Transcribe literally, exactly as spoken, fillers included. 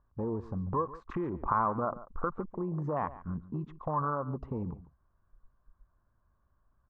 There were some books, too, piled up perfectly exact on each corner of the table.